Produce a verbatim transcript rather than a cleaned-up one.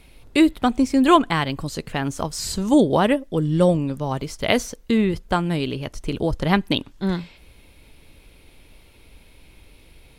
Utmattningssyndrom är en konsekvens av svår och långvarig stress utan möjlighet till återhämtning. Mm.